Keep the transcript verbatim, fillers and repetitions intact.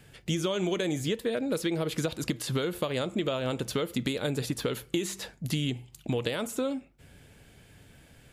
Die sollen modernisiert werden, deswegen habe ich gesagt, es gibt zwölf Varianten. Die Variante zwölf, die B sechs eins zwei zwölf, ist die modernste.